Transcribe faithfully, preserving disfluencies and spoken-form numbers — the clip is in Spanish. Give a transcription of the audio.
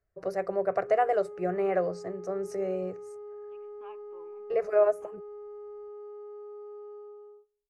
O sea, como que aparte era de los pioneros, entonces Exacto. le fue bastante